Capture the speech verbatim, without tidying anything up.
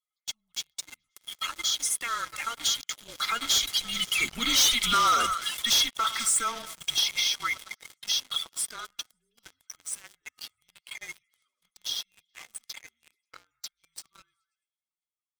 How does she stand? How does she talk? How does she communicate? What does she learn? Does she back herself? Does she shrink? Does she not stand tall and present and communicate? Does she hesitate and use a lot of